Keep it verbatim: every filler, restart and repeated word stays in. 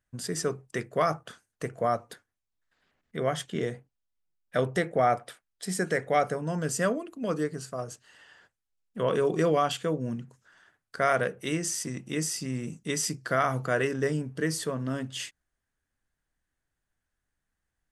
Não sei se é o T quatro. T quatro. Eu acho que é. É o T quatro. Não sei se é T quatro, é o nome assim, é o único modelo que eles fazem. Eu, eu, eu acho que é o único. Cara, esse esse esse carro, cara, ele é impressionante.